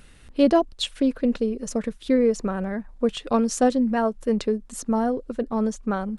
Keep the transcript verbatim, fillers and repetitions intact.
He adopts frequently a sort of furious manner, which on a sudden melts into the smile of an honest man.